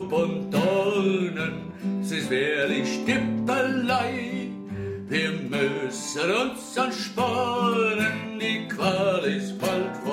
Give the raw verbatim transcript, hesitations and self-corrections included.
und Dornen, es ist wehrlich Stippelei. Wir müssen uns anspornen, die Qual ist bald vorbei.